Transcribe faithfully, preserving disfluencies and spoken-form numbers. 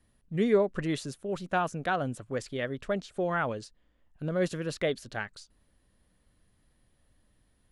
New York produces forty thousand gallons of whiskey every twenty-four hours, and the most of it escapes the tax.